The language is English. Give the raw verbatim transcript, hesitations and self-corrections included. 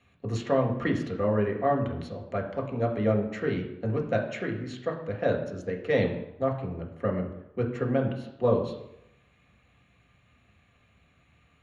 But the strong priest had already armed himself by plucking up a young tree, and with that tree he struck the heads as they came, knocking them from him with tremendous blows.